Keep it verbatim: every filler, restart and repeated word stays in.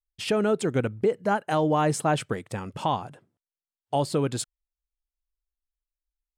Show notes or go to bit.ly slash breakdown pod. Also, a description